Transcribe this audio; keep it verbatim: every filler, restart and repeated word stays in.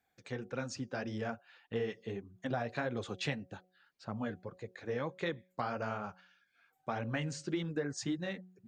que él transitaría eh, eh, en la década de los ochenta, Samuel, porque creo que para, para el mainstream del cine